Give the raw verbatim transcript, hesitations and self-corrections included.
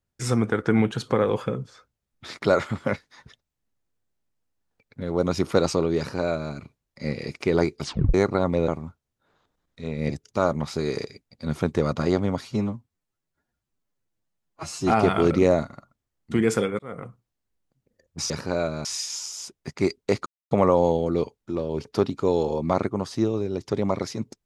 Es a meterte en muchas paradojas. Claro. Eh, bueno, si fuera solo viajar, eh, es que la guerra me da eh, estar, no sé, en el frente de batalla, me imagino. Así que Ah, podría tú irías a la guerra. viajar. Es que es como lo, lo- lo histórico más reconocido de la historia más reciente.